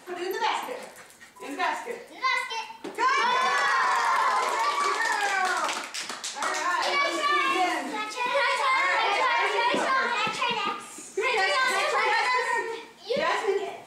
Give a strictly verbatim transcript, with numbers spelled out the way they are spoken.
Put it in the basket. In the basket. In the basket. Good girl! Good girl! All right, let's do it again. Can I try? Can I try? Can I try? Can I try next? Can I try next? Jasmine,